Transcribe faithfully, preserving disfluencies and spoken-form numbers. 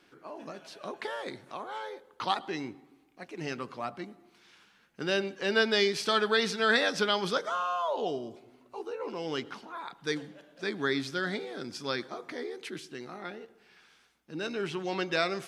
Oh, that's okay. All right. Clapping. I can handle clapping. And then and then they started raising their hands, and I was like, oh, oh, they don't only clap. They they raise their hands. Like, okay, interesting. All right. And then there's a woman down in